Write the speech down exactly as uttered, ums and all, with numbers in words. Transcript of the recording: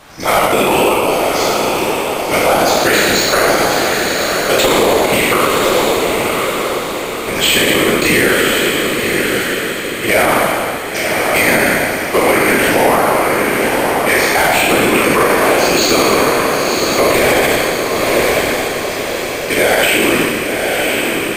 Not the bullet holes. My last Christmas present. A total keeper. In the shape of a deer. Yeah. And, but what it is for, is actually what the broadcast is done. Okay. It actually